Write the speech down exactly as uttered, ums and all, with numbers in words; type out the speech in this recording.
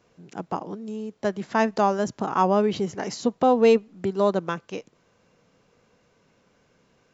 about only thirty five dollars per hour which is like super way below the market